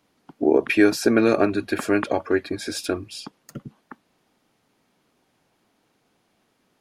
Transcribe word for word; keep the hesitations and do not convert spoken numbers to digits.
will appear similar under different operating systems.